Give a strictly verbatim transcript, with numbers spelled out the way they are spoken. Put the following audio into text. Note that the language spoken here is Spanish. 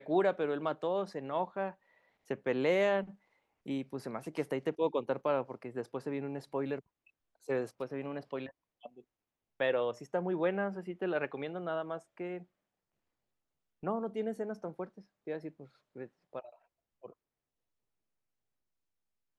cura, pero él mató, se enoja, se pelean, y pues se me hace que hasta ahí te puedo contar para, porque después se viene un spoiler, se, después se viene un spoiler, pero sí está muy buena, o sea, sí te la recomiendo, nada más que no, no tiene escenas tan fuertes, te iba a decir, pues, para, por-